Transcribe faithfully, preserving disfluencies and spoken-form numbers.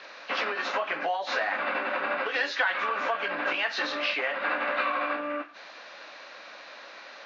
Hit you with his fucking ball sack. Look at this guy doing fucking dances and shit.